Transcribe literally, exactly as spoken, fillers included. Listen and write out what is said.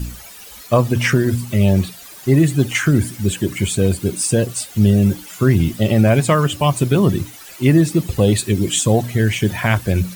of the truth, and it is the truth, the Scripture says, that sets men free, and that is our responsibility. It is the place at which soul care should happen